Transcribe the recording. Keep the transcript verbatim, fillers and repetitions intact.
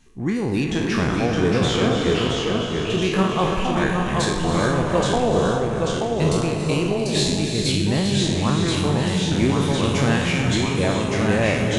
really to travel with a circus, to become a part, as it were, of the whole, and to be able to see its many wonderful and beautiful attractions every day.